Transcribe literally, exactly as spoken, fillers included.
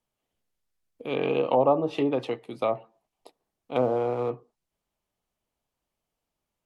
Eee, oranın şeyi de çok güzel. Eee